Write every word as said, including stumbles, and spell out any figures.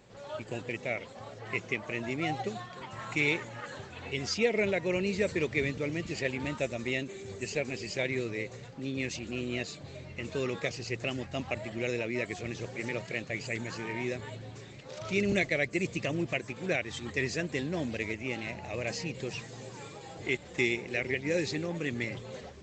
y concretar este emprendimiento que encierra en la Coronilla, pero que eventualmente se alimenta también de ser necesario de niños y niñas en todo lo que hace ese tramo tan particular de la vida que son esos primeros treinta y seis meses de vida. Tiene una característica muy particular, es interesante el nombre que tiene, Abracitos. Este, la realidad de ese nombre me,